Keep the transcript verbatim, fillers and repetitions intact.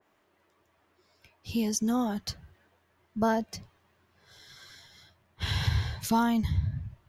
He is not. But fine.